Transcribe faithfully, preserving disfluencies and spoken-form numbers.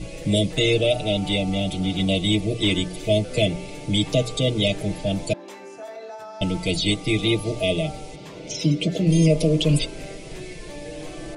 Mampera Randriamiandrin'Irinarivo Eric Frankana mitatitra ny akon'ny fanokana gazety Rivo Ala. Tsy tokony atao ohatran'ny